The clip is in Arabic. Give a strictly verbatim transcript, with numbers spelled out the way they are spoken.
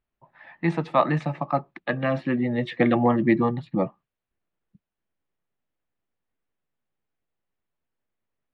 ليست ف... ليس فقط الناس الذين يتكلمون بدون خبرة.